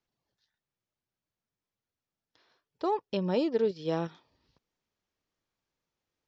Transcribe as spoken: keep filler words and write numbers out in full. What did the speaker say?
Том и мои друзья.